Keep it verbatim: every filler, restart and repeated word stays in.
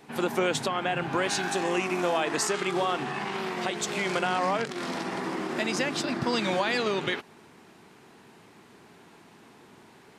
For the first time, Adam Bressington leading the way, the seventy-one H Q Monaro. And he's actually pulling away a little bit.